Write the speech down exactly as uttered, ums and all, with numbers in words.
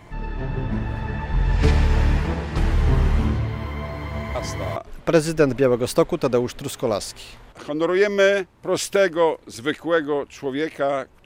Prezydent Białegostoku Tadeusz Truskolaski. Honorujemy prostego, zwykłego człowieka,